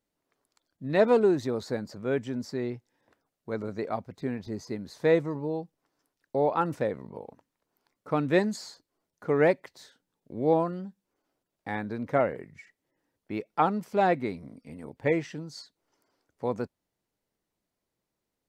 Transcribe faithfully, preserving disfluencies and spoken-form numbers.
Never lose your sense of urgency, whether the opportunity seems favorable or unfavorable. Convince, correct, warn, and encourage. Be unflagging in your patience for the